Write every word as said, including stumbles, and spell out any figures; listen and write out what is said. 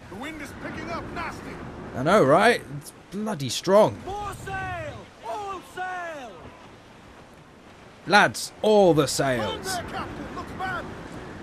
The wind is picking up nasty. I know, right? It's bloody strong. More sail! All sail! Lads, all the sails. There, Captain. Looks bad.